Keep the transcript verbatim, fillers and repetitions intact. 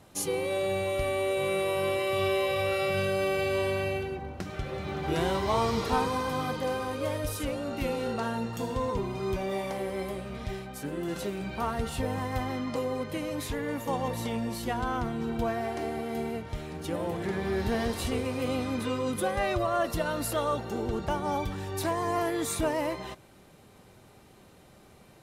心，远望他的眼，心底满苦泪，此情盘旋不定，是否心相违？旧日的情如醉，我将守护到沉睡。